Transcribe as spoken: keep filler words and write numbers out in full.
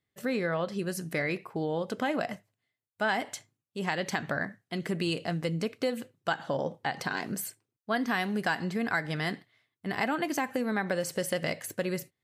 three-year-old, he was very cool to play with. But he had a temper and could be a vindictive butthole at times. One time, we got into an argument, and I don't exactly remember the specifics, but he was